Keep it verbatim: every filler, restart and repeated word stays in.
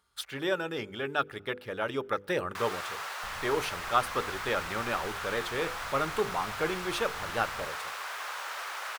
Australian અને ઇંગ્લેન્ડના cricket ખેલાડીઓ પ્રત્યે અણગમો છે. તેઓ શંકાસ્પદ રીતે અન્યોને આઉટ કરે છે, પરંતુ માંકડિંગ વિશે ફરિયાદ કરે છે.